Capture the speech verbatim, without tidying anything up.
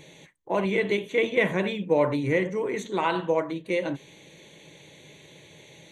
और ये देखिए ये हरी बॉडी है जो इस लाल बॉडी के अंदर